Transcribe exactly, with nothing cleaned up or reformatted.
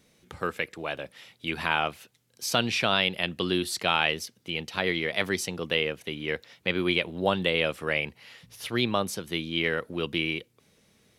perfect weather. You have sunshine and blue skies the entire year, every single day of the year. Maybe we get one day of rain. Three months of the year will be